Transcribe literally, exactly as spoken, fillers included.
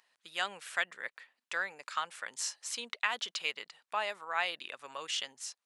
The young Frederick, during the conference, seemed agitated by a variety of emotions.